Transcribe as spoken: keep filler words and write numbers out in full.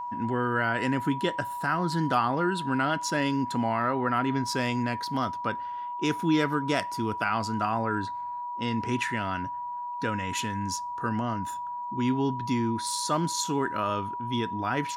And we're uh, and if we get a thousand dollars, we're not saying tomorrow, we're not even saying next month, but if we ever get to a thousand dollars in Patreon donations per month, we will do some sort of, via live